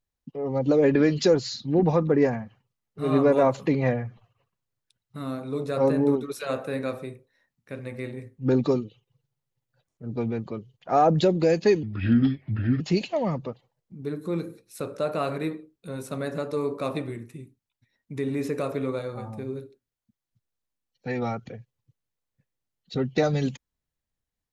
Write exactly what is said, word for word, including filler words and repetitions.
मतलब एडवेंचर्स वो बहुत बढ़िया है। हाँ रिवर बहुत। राफ्टिंग है। हाँ लोग और जाते हैं, वो दूर दूर से आते हैं काफी करने के लिए। बिल्कुल बिल्कुल बिल्कुल। आप जब गए थे भीड़ भीड़ थी क्या वहां पर? बिल्कुल। सप्ताह का आखिरी अ, समय था तो काफी भीड़ थी। दिल्ली से काफी लोग आए हुए थे हाँ उधर। सही बात है। छुट्टियां मिलती